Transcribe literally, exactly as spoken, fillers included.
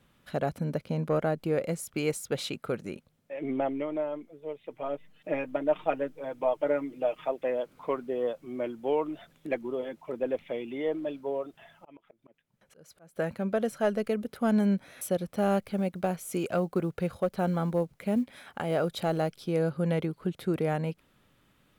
خراتن دکین با رادیو اس بی اس بشی کردی. ممنونم، زور سپاس. بنده خالد باقرم لخلق کرد ملبورن لگروه کردل فعلی ملبورن. سپاس دکم. بلس خالد اگر بتوانن سرتا کمک باسی او گروپی خودتان من بو بکن، آیا او چالاکی هنری و کلتوریانی